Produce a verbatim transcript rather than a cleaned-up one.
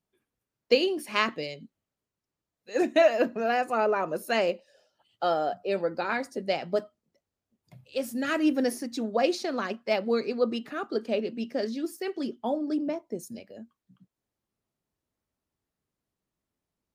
things happen. That's all I'm gonna say uh, in regards to that. But it's not even a situation like that where it would be complicated because you simply only met this nigga.